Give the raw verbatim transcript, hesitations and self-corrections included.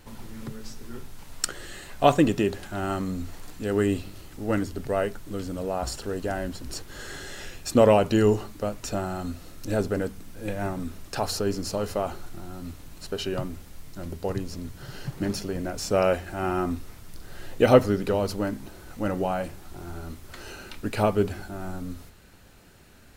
on the rest of the group? I think it did. Um, yeah, we, we went into the break losing the last three games. It's it's not ideal, but um, it has been a um, tough season so far, um, especially on you know, the bodies and mentally and that. So um, yeah, hopefully the guys went went away, um, recovered. Um,